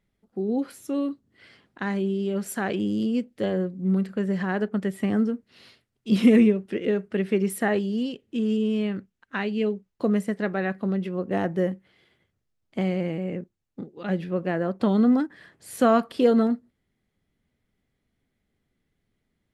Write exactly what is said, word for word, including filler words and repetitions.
curso, aí eu saí, tá muita coisa errada acontecendo, e eu, eu, pre- eu preferi sair, e aí eu comecei a trabalhar como advogada, é, advogada autônoma, só que eu não